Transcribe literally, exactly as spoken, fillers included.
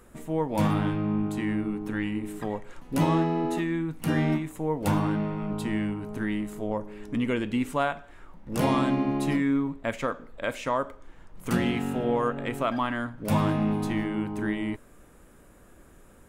four, one, two, three, four, one, two, three, four, one, two, three, four. Then you go to the D flat, one, two, F sharp, F sharp, three, four, A flat minor, one, two, three.